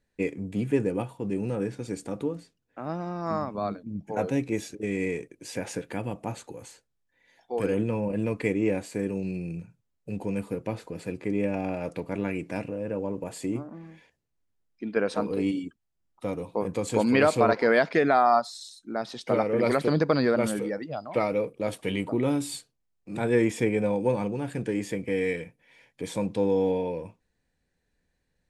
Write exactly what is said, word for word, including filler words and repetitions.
eh, vive debajo de una de esas estatuas Ah, vale. y trata Joder, de que se, se acercaba a Pascuas, pero joder. él no, él no quería ser un, un conejo de Pascuas, él quería tocar la guitarra, era o algo así. Ah, qué O- interesante. Y claro, Jo- entonces Pues por mira, para que eso, veas que las, las, esto, las claro, las, películas pe- también te pueden ayudar en las, el pe- día a día, ¿no? claro, las películas, nadie dice que no, bueno, alguna gente dice que, que son todo,